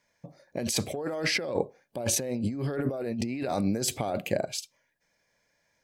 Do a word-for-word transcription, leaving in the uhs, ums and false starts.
and support our show by saying you heard about Indeed on this podcast.